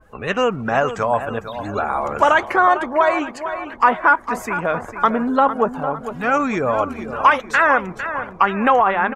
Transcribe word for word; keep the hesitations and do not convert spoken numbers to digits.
It'll melt off in a few hours. But I can't wait! I have to see her. I'm in love with her. No, you're not. I am! I know I am.